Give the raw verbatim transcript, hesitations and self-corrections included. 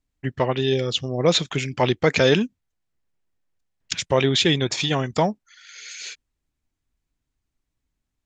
lui parler à ce moment-là, sauf que je ne parlais pas qu'à elle. Je parlais aussi à une autre fille en même temps.